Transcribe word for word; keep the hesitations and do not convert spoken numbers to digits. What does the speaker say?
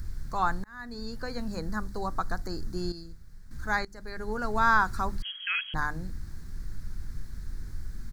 ก่อนหน้านี้ก็ยังเห็นทำตัวปกติดีใครจะไปรู้ละว่าเขานั้น